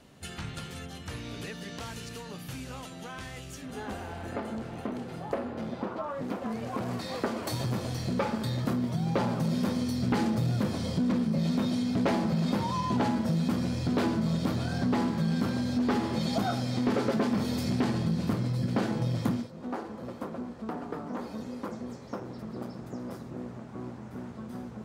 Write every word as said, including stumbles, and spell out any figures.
And everybody's gonna feel alright